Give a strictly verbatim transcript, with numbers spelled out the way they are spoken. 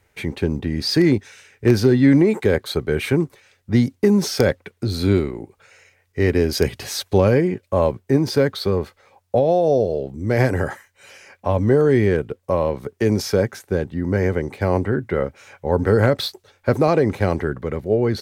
Washington, D C is a unique exhibition, the Insect Zoo. It is a display of insects of all manner, a myriad of insects that you may have encountered uh, or perhaps have not encountered but have always